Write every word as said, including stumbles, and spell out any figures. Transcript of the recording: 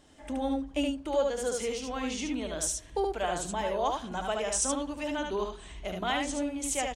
atuam em todas as regiões de Minas. O prazo maior na avaliação do governador é mais uma iniciativa